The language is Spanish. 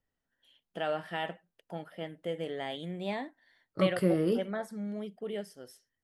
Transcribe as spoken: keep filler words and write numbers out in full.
trabajar con gente de la India, pero Ok. con temas muy curiosos.